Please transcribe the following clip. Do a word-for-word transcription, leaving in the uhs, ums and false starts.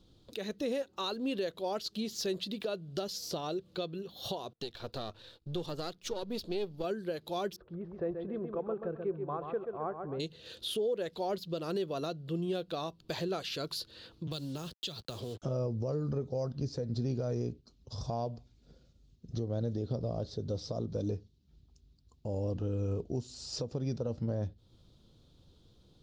कहते हैं आलमी रिकॉर्ड्स की सेंचुरी का दस साल कबल ख्वाब देखा था। दो हज़ार चौबीस में वर्ल्ड रिकॉर्ड्स की सेंचुरी मुकम्मल करके मार्शल आर्ट में सौ रिकॉर्ड्स बनाने वाला दुनिया का पहला शख्स बनना चाहता हूँ। वर्ल्ड रिकॉर्ड की सेंचुरी का एक ख्वाब जो मैंने देखा था आज से दस साल पहले, और उस सफ़र की तरफ मैं